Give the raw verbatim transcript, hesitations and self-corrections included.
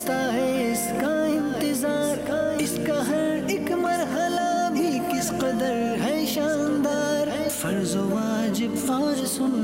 इसका इंतजार, इसका हर एक मरहला भी किस कदर है शानदार। फर्ज़ वाजिब और सुन्नत